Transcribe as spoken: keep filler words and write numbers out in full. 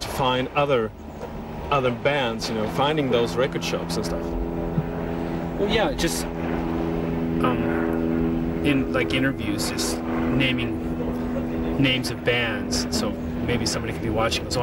to find other other bands, you know, finding those record shops and stuff? Well, yeah, just um, in like interviews, just naming names of bands. So maybe somebody could be watching us.